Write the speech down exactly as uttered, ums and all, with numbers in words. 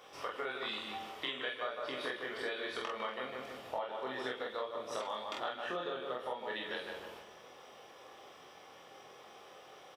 particularly team led by Chief Secretary L V Subramaniam or the police led by Gautam Samang. I'm sure they will perform very well.